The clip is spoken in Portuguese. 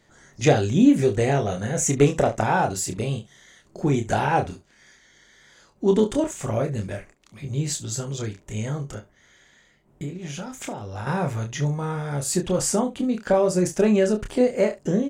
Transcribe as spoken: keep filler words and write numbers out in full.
de alívio dela, né? Se bem tratado, se bem cuidado. O doutor Freudenberg, no início dos anos oitenta, ele já falava de uma situação que me causa estranheza, porque é